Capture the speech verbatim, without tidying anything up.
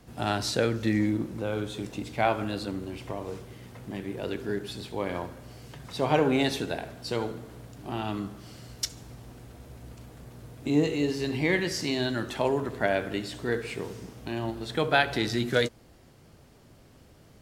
Uh, so do those who teach Calvinism, and there's probably maybe other groups as well. So how do we answer that? So um, is inherited sin or total depravity scriptural? Well, let's go back to Ezekiel